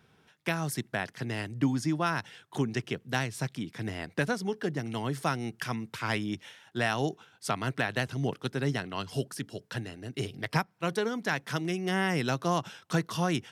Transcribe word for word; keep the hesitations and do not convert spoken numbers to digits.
เก้าสิบแปดคะแนนดูซิว่าคุณจะเก็บได้สักกี่คะแนนแต่ถ้าสมมติเกิดอย่างน้อยฟังคำไทยแล้วสามารถแปลได้ทั้งหมดก็จะได้อย่างน้อยหกสิบหกคะแนนนั่นเองนะครับเราจะเริ่มจากคำง่ายๆแล้วก็ค่อย